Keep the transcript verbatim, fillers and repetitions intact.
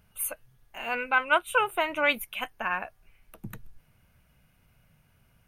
And I'm not sure if androids get that.